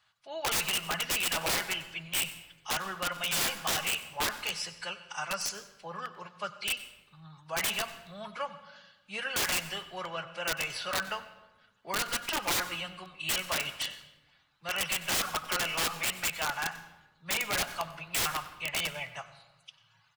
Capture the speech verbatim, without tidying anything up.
பூவுலகில் மனித இன வாழ்வில் பின்னி அருள் வறுமையாய் மாறி வாழ்க்கை சிக்கல், அரசு, பொருள் உற்பத்தி, வணிகம் மூன்றும் இருளடைந்து ஒருவர் பிறரை சுரண்டும் ஒழுங்கற்ற வாழ்வு எங்கும் இயல்பாயிற்று. மிரள்கின்றார் மக்கள் எல்லாம் மேன்மை காண மெய்வழக்கம் விஞ்ஞானம் இணைய வேண்டும்.